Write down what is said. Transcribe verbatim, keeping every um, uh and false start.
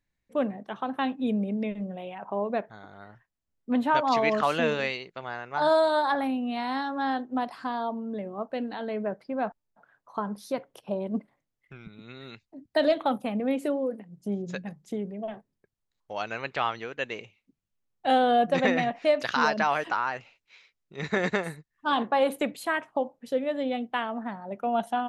ญี่ปุ่นอะจะค่อนข้างอินนิดนึงอะไรเงี้ยเพราะว่าแบบอ่ามันชอบเอาแบบชีวิตเขาเลชีวิตยประมาณนั้นเออว่าอะไรเงี้ยมามาทำหรือว่าเป็นอะไรแบบที่แบบความเครียดแค้นอืมแต่เรื่องความแค้นนี่ไม่สู้หนังจีนแสหนังจีนนี่แบบโหอันนั้นมันจอมยุทธอะเด เออจะเป็นแนวเทพ จะฆ่าเทียน เจ้าให้ตาย ผ่านไปสิบชาติภพฉันก็จะยังตามหาแล้วก็มาฆ่า